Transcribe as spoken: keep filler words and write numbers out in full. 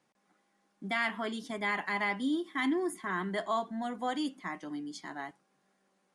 در حالی که در عربی هنوز هم به آب مروارید ترجمه می شود.